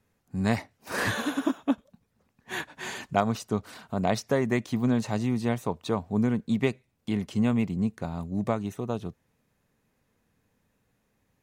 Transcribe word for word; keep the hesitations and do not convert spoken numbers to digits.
네. 나무 씨도 날씨 따위 내 기분을 좌지우지할 수 없죠. 오늘은 이백 일 기념일이니까 우박이 쏟아졌.